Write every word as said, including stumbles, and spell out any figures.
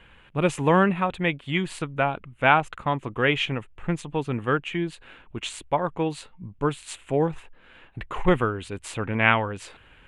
Let us learn how to make use of that vast conflagration of principles and virtues which sparkles, bursts forth, and quivers at certain hours.